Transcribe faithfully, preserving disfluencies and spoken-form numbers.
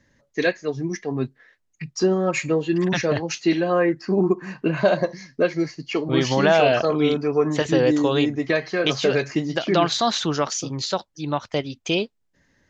T'es là, t'es dans une mouche, t'es en mode putain, je suis dans une mouche, avant j'étais là et tout. Là, là, je me fais Oui, bon turbo-chier, je suis en là, train de, oui, de ça, ça renifler va être des, des, horrible. des caca, Mais genre tu ça vois, va être dans, dans ridicule. le sens où, genre, c'est une sorte d'immortalité,